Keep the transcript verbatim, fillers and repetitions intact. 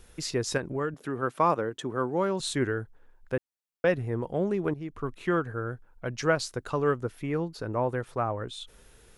Alicia sent word through her father to her royal suitor that she wed him only when he procured her a dress the color of the fields and all their flowers.